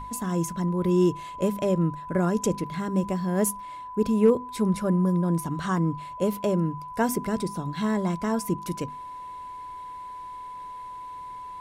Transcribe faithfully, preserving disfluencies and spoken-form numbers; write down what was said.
ไซสุพรรณบุรี เอฟ เอ็ม หนึ่งร้อยเจ็ดจุดห้า เมกะเฮิรตซ์วิทยุชุมชนเมืองนนท์สัมพันธ์ เอฟ เอ็ม เก้าสิบเก้าจุดสองห้า และ เก้าสิบจุดเจ็ด